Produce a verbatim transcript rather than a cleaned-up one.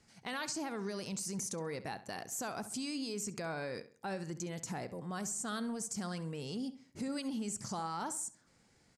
And I actually have a really interesting story about that. So a few years ago over the dinner table, my son was telling me who in his class